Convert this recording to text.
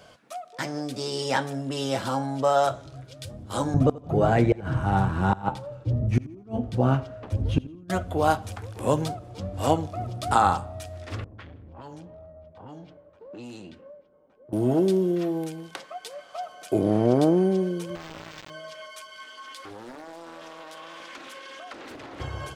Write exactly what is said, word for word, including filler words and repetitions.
Andi ambi hamba hamba kwa ya ha ha juno kwa juno kwa hum hum a hum hum e ooh ooh